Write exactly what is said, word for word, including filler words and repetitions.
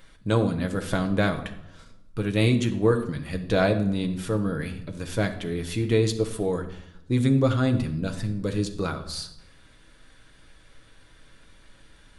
No one ever found out, but an aged workman had died in the infirmary of the factory a few days before, leaving behind him nothing but his blouse.